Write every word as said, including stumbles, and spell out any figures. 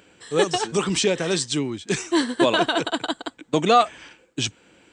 درك مشات علاش تزوج فوالا. دونك لا